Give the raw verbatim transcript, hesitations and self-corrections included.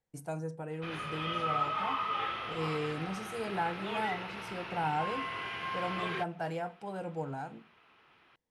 distancias para ir un- de un lugar a otro. Eh, no sé si el águila o no sé si otra ave, pero me encantaría poder volar.